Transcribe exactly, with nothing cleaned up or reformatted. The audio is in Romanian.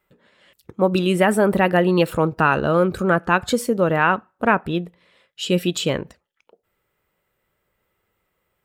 Mobilizează întreaga linie frontală într-un atac ce se dorea rapid și eficient.